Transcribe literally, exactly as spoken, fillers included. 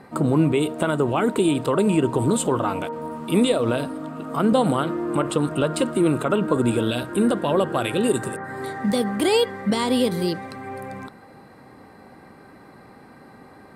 முன்பே தனது வாழ்க்கையை தொடங்கி இருக்கும்னு சொல்றாங்க. இந்தியாவில் அந்தமான் மற்றும் லட்சத்தீவின் கடல் பகுதிகளில் இந்த பவளப்பாறைகள் இருக்குது. தி கிரேட் பேரியர் ரீஃப்